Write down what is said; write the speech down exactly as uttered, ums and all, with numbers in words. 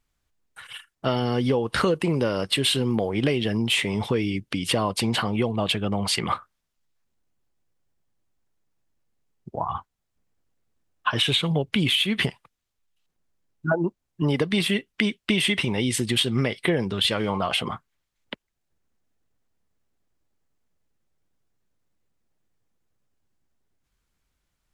呃，有特定的，就是某一类人群会比较经常用到这个东西吗？哇，还是生活必需品？那你的必需必必需品的意思就是每个人都需要用到，是吗？